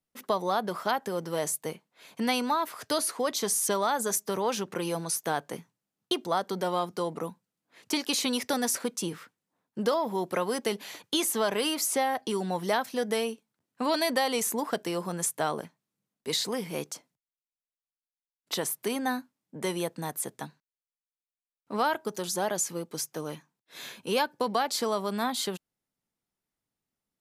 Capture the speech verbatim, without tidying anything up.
Павла до хати одвести. Наймав, хто схоче з села за сторожу прийому стати. І плату давав добру. Тільки що ніхто не схотів. Довго управитель і сварився, і умовляв людей. Вони далі й слухати його не стали. Пішли геть. Частина дев'ятнадцята. Варку тож зараз випустили. І як побачила вона, що